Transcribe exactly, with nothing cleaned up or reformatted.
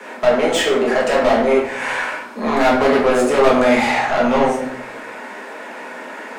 поменьше, или хотя бы они были бы сделаны, ну,